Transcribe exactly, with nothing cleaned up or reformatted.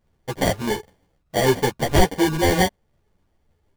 तो चाहिए, या इसे कहाँ खोजना है,